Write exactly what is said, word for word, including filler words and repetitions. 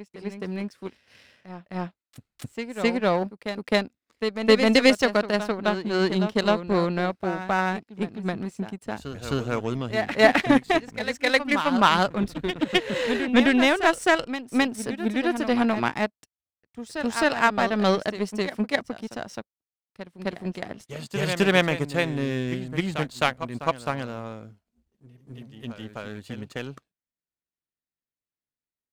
lidt stemningsfuldt. Ja. ja. Sikkert dog. Sikkert dog. Du kan. Du kan. Det, men det, det, men det vidste jeg godt, da jeg så dig nede i en kælder på Nørrebro. Bare enkelt mand med sin guitar. Jeg sidder her og rødmer ja. ja. Det skal, det skal ikke blive for meget, undskyld. men, du men du nævnte også selv, mens, mens vi lytter, lytter til det her nummer, at du selv, du selv arbejder med, at hvis det fungerer på guitar, så kan det fungere, kan det fungere alt. Ja, det er det der med, at man kan tage en hvilken som helst sang, en popsang eller en metal.